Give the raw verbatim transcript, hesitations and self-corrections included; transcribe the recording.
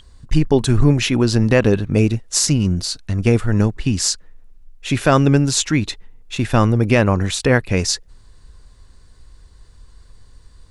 People to whom she was indebted made scenes and gave her no peace. She found them in the street. She found them again on her staircase.